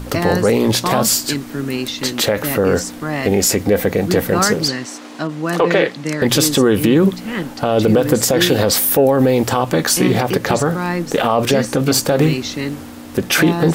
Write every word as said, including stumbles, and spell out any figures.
Multiple range tests to check for any significant differences. Okay, and just to review, uh, the method section has four main topics that you have to cover: the object of the study, the treatment